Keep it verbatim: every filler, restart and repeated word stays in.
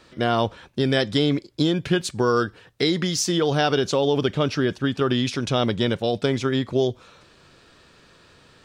Now, in that game in Pittsburgh, A B C will have it. It's all over the country at three thirty Eastern time. Again, if all things are equal,